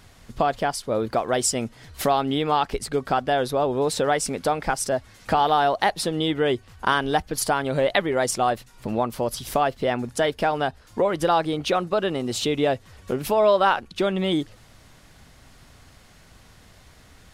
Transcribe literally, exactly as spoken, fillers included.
podcast where we've got racing from Newmarket. It's a good card there as well. We're also racing at Doncaster, Carlisle, Epsom, Newbury and Leopardstown. You'll hear every race live from one forty-five p m with Dave Kellner, Rory Delaghi and John Budden in the studio. But before all that, joining me